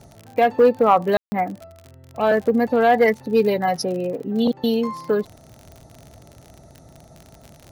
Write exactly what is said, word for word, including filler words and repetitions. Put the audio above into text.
क्या कोई प्रॉब्लम है और तुम्हें थोड़ा रेस्ट भी लेना चाहिए। ये सोच